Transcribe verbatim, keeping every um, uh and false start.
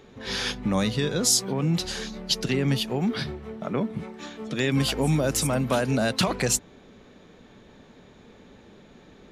neu hier ist. Und ich drehe mich um. Hallo? Drehe mich um äh, zu meinen beiden äh, Talkgästen.